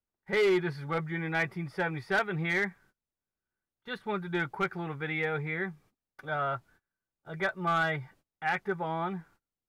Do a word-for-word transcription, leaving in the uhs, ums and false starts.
Hey, this is Web Junior nineteen seventy-seven here. Just wanted to do a quick little video here. Uh, I got my Active On